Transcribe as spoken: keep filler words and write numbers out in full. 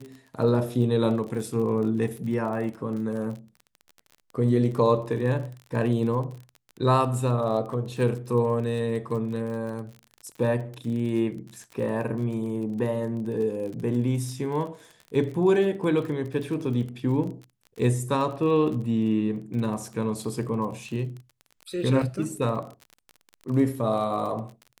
alla fine l'hanno preso l'F B I con, eh, con gli elicotteri, eh? Carino. Lazza, concertone con eh, specchi, schermi, band, eh, bellissimo. Eppure quello che mi è piaciuto di più è stato di Nazca, non so se conosci, Sì, che è un certo. artista, lui fa